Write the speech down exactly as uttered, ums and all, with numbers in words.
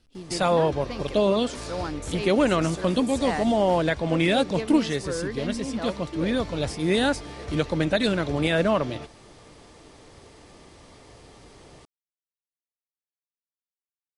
por, por todos, y que bueno, nos contó un poco cómo la comunidad construye ese sitio, ¿no? Ese sitio es construido con las ideas y los comentarios de una comunidad enorme.